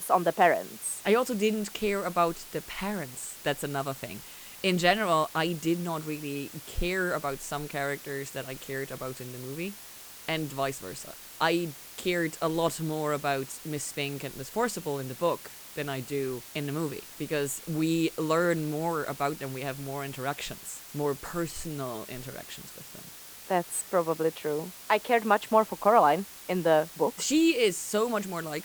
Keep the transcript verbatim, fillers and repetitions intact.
on the parents. I also didn't care about the parents. That's another thing. In general, I did not really care about some characters that I cared about in the movie, and vice versa. I cared a lot more about Miss Spink and Miss Forcible in the book than I do in the movie, because we learn more about them, we have more interactions, more personal interactions with them. That's probably true. I cared much more for Coraline in the book. She is so much more likable.